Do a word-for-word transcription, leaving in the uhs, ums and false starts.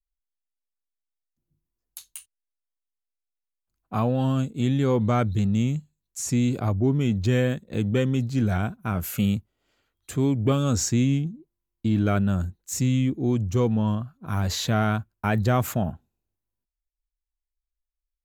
Àwọn ilé ọba Benin ti Abomey jẹ́ ẹgbẹ́ méjìlá ààfin tó gbọ́ràn sí ìlànà tí ó jọmọ́ àṣà Ajàfọ́n.